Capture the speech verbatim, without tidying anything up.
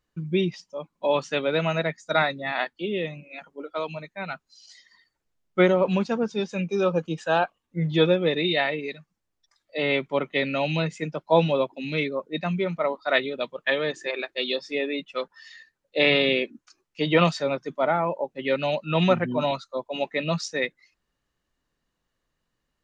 visto o se ve de manera extraña aquí en República Dominicana. Pero muchas veces yo he sentido que quizá yo debería ir eh, porque no me siento cómodo conmigo y también para buscar ayuda, porque hay veces en las que yo sí he dicho eh, que yo no sé dónde estoy parado o que yo no, no me Ujú. reconozco, como que no sé.